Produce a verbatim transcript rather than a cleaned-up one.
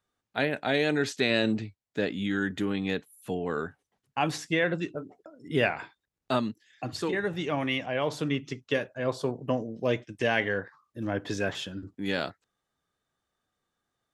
I I understand that you're doing it for I'm scared of the uh, yeah. Um I'm so, scared of the Oni. I also need to get I also don't like the dagger in my possession. Yeah.